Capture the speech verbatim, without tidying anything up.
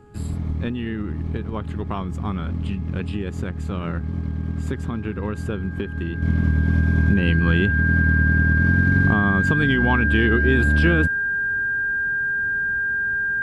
N U electrical problems on a, G, a G S X R six hundred or seven fifty, namely. Uh, something you want to do is just